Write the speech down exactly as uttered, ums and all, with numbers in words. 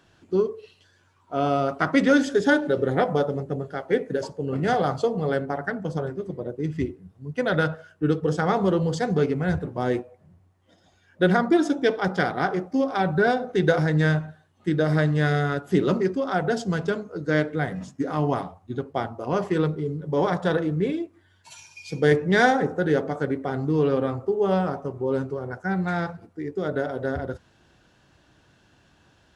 Itu, uh, tapi dia, saya tidak berharap bahwa teman-teman K P I tidak sepenuhnya langsung melemparkan persoalan itu kepada T V. Mungkin ada duduk bersama merumuskan bagaimana yang terbaik. Dan hampir setiap acara itu ada tidak hanya tidak hanya film, itu ada semacam guidelines di awal, di depan, bahwa film ini, bahwa acara ini sebaiknya itu tadi apakah dipandu oleh orang tua atau boleh untuk anak-anak, itu itu ada ada ada